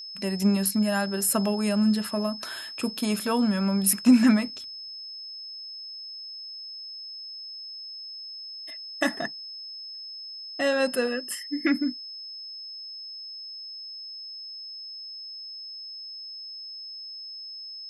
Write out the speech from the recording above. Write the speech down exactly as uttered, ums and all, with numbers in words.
dinliyorsun genel böyle sabah uyanınca falan. Çok keyifli olmuyor mu müzik dinlemek? Evet, evet.